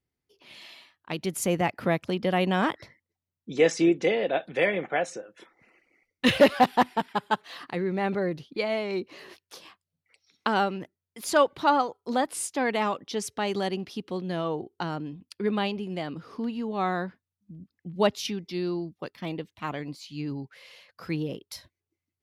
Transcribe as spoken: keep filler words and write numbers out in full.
I did say that correctly, did I not? Yes, you did. Uh, very impressive. I remembered. Yay. Um, so, Paul, let's start out just by letting people know, um, reminding them who you are, what you do, what kind of patterns you create.